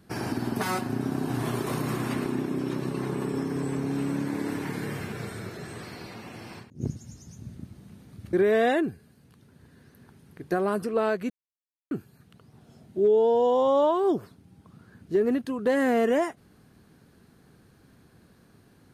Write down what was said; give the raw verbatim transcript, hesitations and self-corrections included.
Keren. Kita lanjut lagi. Wow, yang ini tuh derek.